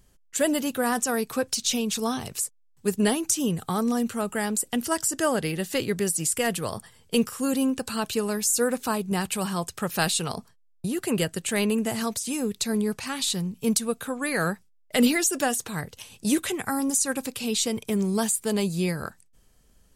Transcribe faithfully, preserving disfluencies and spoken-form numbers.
Trinity grads are equipped to change lives. With nineteen online programs and flexibility to fit your busy schedule, including the popular Certified Natural Health Professional, you can get the training that helps you turn your passion into a career. And here's the best part. You can earn the certification in less than a year.